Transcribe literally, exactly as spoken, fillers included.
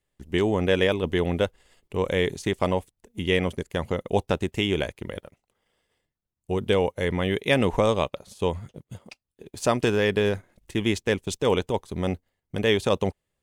boende eller äldreboende, då är siffran ofta i genomsnitt kanske åtta till tio läkemedel. Och då är man ju ännu skörare. Så samtidigt är det till viss del förståeligt också, men, men det är ju så att de